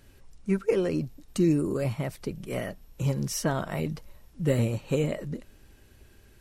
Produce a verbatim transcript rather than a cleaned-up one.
You really do have to get inside the head.